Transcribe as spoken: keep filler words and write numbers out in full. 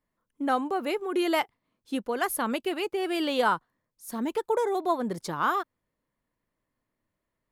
நம்பவே முடியல! இப்போல்லாம் சமைக்கவே தேவையில்லையா? சமைக்க கூட ரோபோ வந்துருச்சா?